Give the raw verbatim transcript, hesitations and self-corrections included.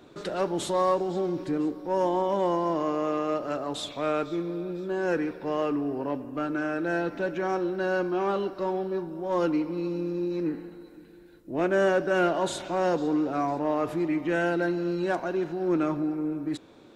أبصارهم تلقاء أصحاب النار قالوا ربنا لا تجعلنا مع القوم الظالمين ونادى أصحاب الأعراف رجالا يعرفونهم بسم